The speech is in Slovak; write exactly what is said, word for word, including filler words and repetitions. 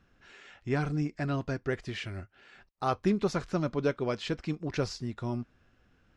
jarný en el pé practitioner. A týmto sa chceme poďakovať všetkým účastníkom